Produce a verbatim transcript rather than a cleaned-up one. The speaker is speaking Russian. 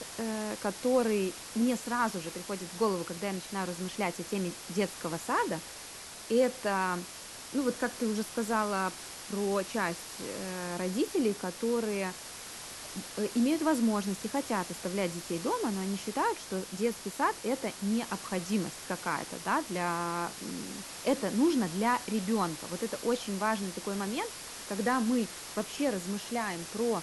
который мне сразу же приходит в голову, когда я начинаю размышлять о теме детского сада, это, ну вот как ты уже сказала про часть родителей, которые имеют возможность и хотят оставлять детей дома, но они считают, что детский сад – это необходимость какая-то, да, для... это нужно для ребенка. Вот это очень важный такой момент, когда мы вообще размышляем про